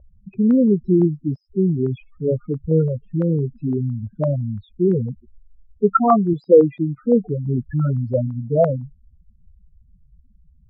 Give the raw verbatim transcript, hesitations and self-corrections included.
The community is distinguished for fraternal purity and the family spirit. The conversation frequently turns on the dead.